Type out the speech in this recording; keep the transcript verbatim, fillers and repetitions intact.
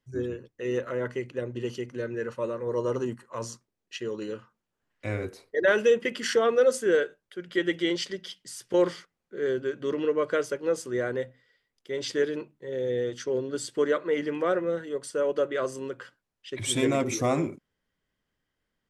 E, e, ayak eklem, bilek eklemleri falan oralarda yük az şey oluyor. Evet. Genelde peki şu anda nasıl Türkiye'de gençlik spor e, durumuna bakarsak nasıl yani gençlerin e, çoğunluğu spor yapma eğilim var mı yoksa o da bir azınlık şeklinde Hüseyin mi abi, şu gidiyor? an